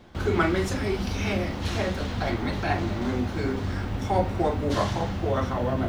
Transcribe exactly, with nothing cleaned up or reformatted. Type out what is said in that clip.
คือมันไม่ใช่แค่แค่จะแต่งไม่แต่งอย่างนึงคือครอบครัวกูกับครอบครัวเขาว่ามัน